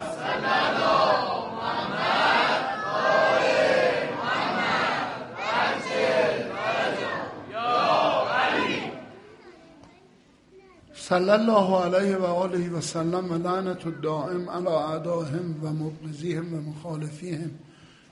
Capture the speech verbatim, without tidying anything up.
صلی الله علیه و آله و سلم و لعنت الدائم علی اعدائهم و مبغضیهم و مخالفیهم